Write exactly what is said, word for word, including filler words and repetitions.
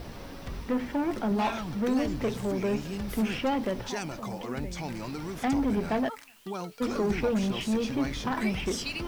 The form allowed three stakeholders to share their thoughts and the develop the social initiative partnership.